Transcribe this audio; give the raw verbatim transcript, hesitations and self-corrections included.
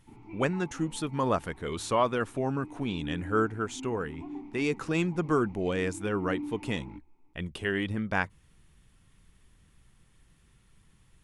When the troops of Malefico saw their former queen and heard her story, they acclaimed the bird boy as their rightful king and carried him back